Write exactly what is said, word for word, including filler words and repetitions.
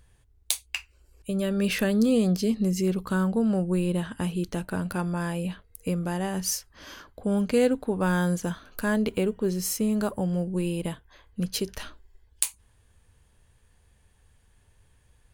Enyamaishwa nyingi nizirukanga omu bwira ah'eitaka nka maaya embaraasi kwonka erikubanza kandi erikuzisinga omu bwira ni Chita.